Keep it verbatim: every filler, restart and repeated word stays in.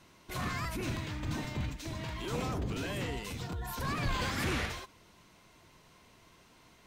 You are playing.